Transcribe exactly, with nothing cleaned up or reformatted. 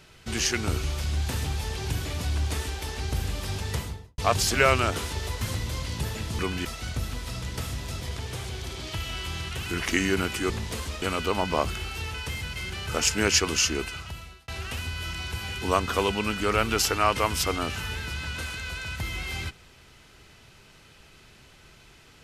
düşünür. At silahını. Ülkeyi yönetiyordu. Yan adama bak. Kaçmaya çalışıyordu. Ulan kalıbını gören de seni adam sanır.